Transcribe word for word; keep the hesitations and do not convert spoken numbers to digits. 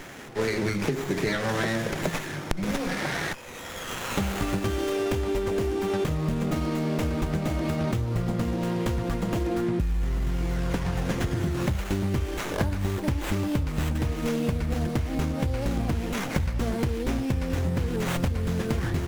We, we kissed the cameraman.